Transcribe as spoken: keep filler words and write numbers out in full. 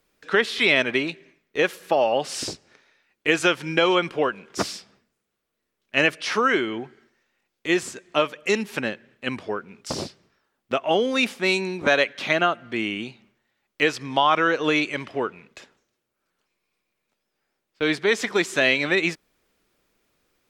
Christianity, if false, is of no importance, and if true, is of infinite importance. The only thing that it cannot be is moderately important. So he's basically saying, and he's